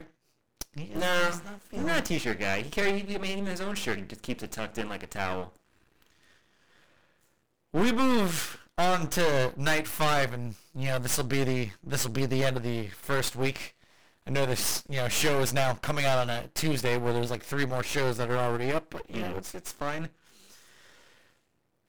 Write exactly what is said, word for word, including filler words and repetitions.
He nah, he's not, he's not a t-shirt guy. He carry, he made him his own shirt. He just keeps it tucked in like a towel. We move on to night five, and you know this will be the this will be the end of the first week. I know this you know show is now coming out on a Tuesday, where there's like three more shows that are already up, but you know it's it's fine.